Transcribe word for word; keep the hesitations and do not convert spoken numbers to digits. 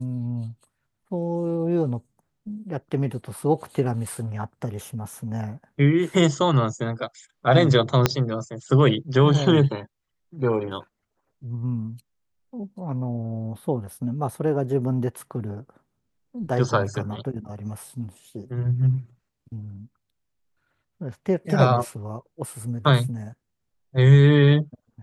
うん、そういうのやってみるとすごくティラミスにあったりしますね。ええそうなんですね。なんか、アレンジをえ楽しんでますね。すごい上手ですええね。料理の。うん、あのそうですね。まあ、それが自分で作る醍良醐味かなさですよね。というのはありますし、うん。うん、テ、ティラミいやー、スはおすすめではい。すね。ええ